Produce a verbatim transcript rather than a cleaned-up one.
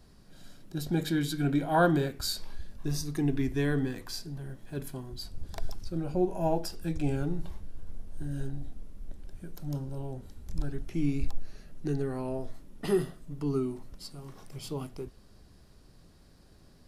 This mixer is going to be our mix. This is going to be their mix in their headphones. So I'm going to hold Alt again and hit the one little letter P, and then they're all blue, so they're selected.